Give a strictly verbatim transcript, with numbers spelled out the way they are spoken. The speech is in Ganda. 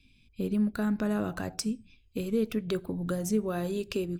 eri mu Kampala wakati era etudde ku bugazi bw'ayiika